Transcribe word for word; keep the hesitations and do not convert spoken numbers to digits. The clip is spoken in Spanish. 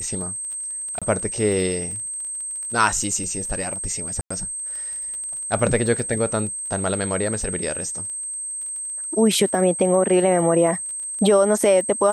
rotísima. Aparte que... Ah, sí, sí, sí, estaría rotísima esa cosa. Aparte que yo que tengo tan, tan mala memoria me serviría de resto. Uy, yo también tengo horrible memoria. Yo no sé, te puedo